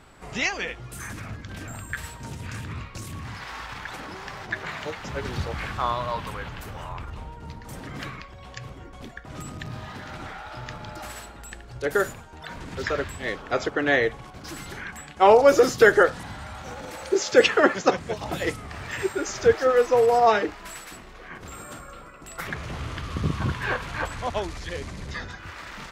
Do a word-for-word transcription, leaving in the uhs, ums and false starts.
Damn it! Oh, I can solve it. Oh, all the way from the wall. Sticker? Or is that a grenade? That's a grenade. Oh, it was a sticker! The sticker is a lie! The sticker is a lie! Oh shit!